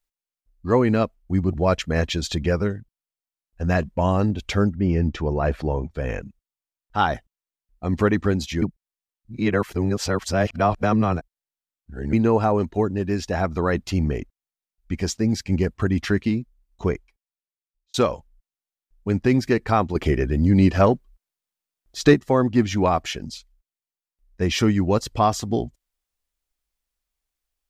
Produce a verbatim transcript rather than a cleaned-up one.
Growing up, we would watch matches together, and that bond turned me into a lifelong fan. Hi, I'm Freddie Prinze Junior We know how important it is to have the right teammate, because things can get pretty tricky quick. So, when things get complicated and you need help, State Farm gives you options. They show you what's possible